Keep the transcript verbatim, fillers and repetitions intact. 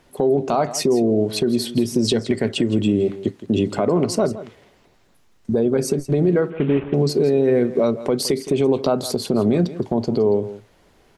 com algum táxi ou serviço desses de aplicativo de, de, de carona, sabe? Daí vai ser bem melhor, porque daí, é, pode ser que esteja lotado o estacionamento por conta do,